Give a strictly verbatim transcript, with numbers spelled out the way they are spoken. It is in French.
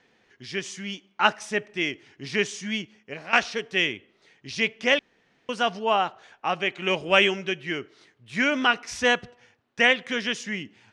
Je suis accepté, je suis racheté. J'ai quelque chose à voir avec le royaume de Dieu. Dieu m'accepte tel que je suis.